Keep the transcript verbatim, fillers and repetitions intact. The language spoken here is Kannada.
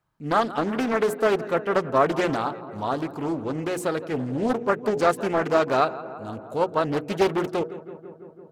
ನಾನ್ ಅಂಗಡಿ ನಡೆಸ್ತಾ ಇದ್ ಕಟ್ಟಡದ ಬಾಡಿಗೆನ ಮಾಲೀಕರು ಒಂದೇ ಸಲಕ್ಕೆ ಮೂರ್ ಪಟ್ಟು ಜಾಸ್ತಿ ಮಾಡಿದಾಗ ನನ್ ಕೋಪ ನೆತ್ತಿಗೇರ್ಬಿಡ್ತು.